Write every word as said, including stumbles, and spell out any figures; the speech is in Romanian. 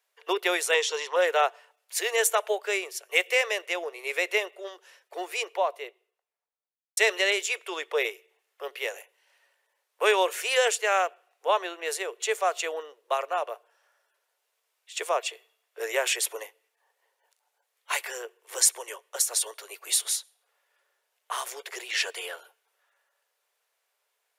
Nu te uiți la ei și zici, măi, dar ține asta pocăința. Ne temem de unii, ne vedem cum, cum vin, poate, semnele Egiptului pe ei, în piele. Băi, ori fi ăștia oamenii lui Dumnezeu, ce face un Barnaba? Și ce face? Îl ia și spune, hai că vă spun eu, ăsta s-a întâlnit cu Iisus. A avut grijă de el.